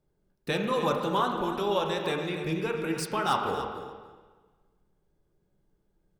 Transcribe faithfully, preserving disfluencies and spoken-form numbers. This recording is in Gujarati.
તેમનો વર્તમાન ફોટો અને તેમની ફિંગરપ્રિન્ટ્સ પણ આપો.